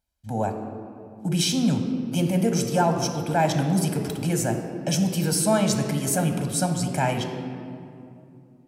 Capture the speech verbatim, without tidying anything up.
Boa. O bichinho de entender os diálogos culturais na música portuguesa, as motivações da criação e produção musicais.